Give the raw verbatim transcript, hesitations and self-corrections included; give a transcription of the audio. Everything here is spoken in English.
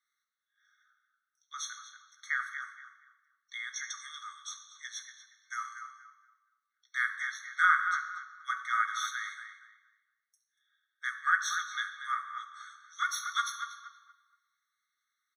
Listen, carefully. The answer to all those is no. That is not what God is saying. That word submit, well, let's, let's, let's,